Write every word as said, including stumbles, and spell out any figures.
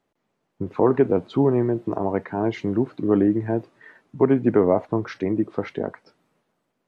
Infolge der zunehmenden amerikanischen Luftüberlegenheit wurde die Bewaffnung ständig verstärkt.